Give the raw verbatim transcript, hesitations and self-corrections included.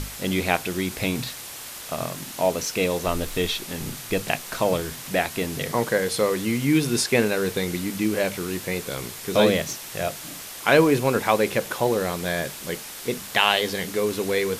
and you have to repaint um, all the scales on the fish and get that color back in there. Okay, so you use the skin and everything, but you do have to repaint them. Cause oh, I, yes. Yep. I always wondered how they kept color on that. Like, it dies and it goes away with